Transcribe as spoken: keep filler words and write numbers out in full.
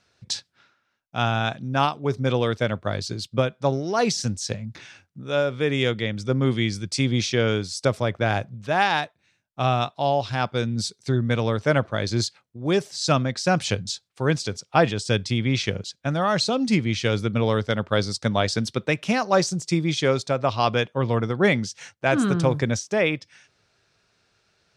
Uh, not with Middle-earth Enterprises, but the licensing, the video games, the movies, the T V shows, stuff like that, that uh, all happens through Middle-earth Enterprises with some exceptions. For instance, I just said T V shows, and there are some T V shows that Middle-earth Enterprises can license, but they can't license T V shows to The Hobbit or Lord of the Rings. That's hmm. the Tolkien estate.